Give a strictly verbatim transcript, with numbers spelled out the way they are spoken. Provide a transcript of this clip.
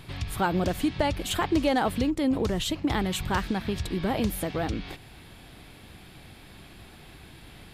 Fragen oder Feedback? Schreib mir gerne auf LinkedIn oder schick mir eine Sprachnachricht über Instagram.